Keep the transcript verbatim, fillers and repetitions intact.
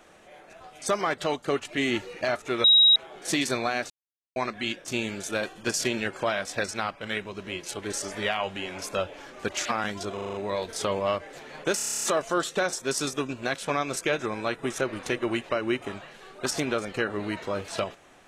Something I told Coach P after the season last year, want to beat teams that the senior class has not been able to beat. So this is the Albions, the, the Trines of the world. So uh, this is our first test. This is the next one on the schedule. And like we said, we take it week by week, and this team doesn't care who we play. So